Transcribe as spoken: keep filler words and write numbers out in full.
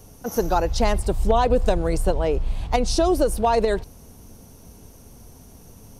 Johnson got a chance to fly with them recently and shows us why they're